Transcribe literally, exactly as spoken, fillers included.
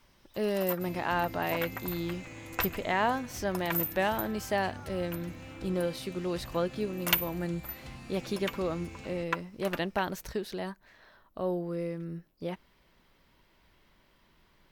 Øh, man kan arbejde i P P R, som er med børn især, øh, i noget psykologisk rådgivning, hvor man jeg kigger på, om, øh, ja, hvordan barnets trivsel er. Og øh, ja.